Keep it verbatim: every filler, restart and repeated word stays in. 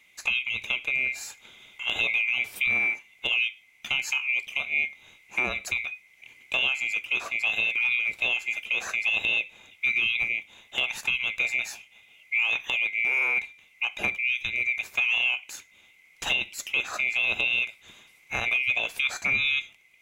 Skype companies ahead of my few like constantly with Clinton, who answered thousands of questions I had, millions, thousands of questions I had regarding how to start my business. I, I would word, I put Regan into the follow-ups, text questions I had, and over the first year,